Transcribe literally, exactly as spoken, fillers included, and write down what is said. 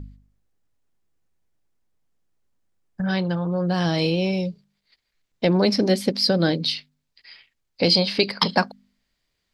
Ai, não, não dá. Aí é muito decepcionante. Porque a gente fica, tá